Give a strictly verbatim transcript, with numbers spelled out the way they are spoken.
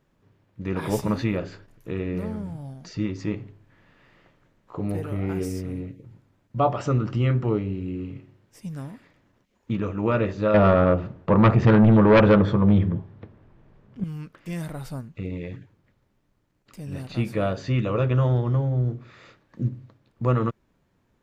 de lo que ¿Ah, vos sí? conocías. Eh, No, sí, sí. Como pero aso. que va pasando el tiempo y, Sí, ¿no? y los lugares ya, por más que sea el mismo lugar, ya no son lo mismo. Mm, tienes razón, Eh, las tienes razón. chicas, sí, la verdad que no, no, bueno, no